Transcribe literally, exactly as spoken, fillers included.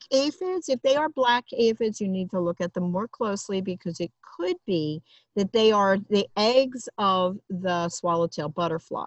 aphids, if they are black aphids, you need to look at them more closely because it could be that they are the eggs of the swallowtail butterfly.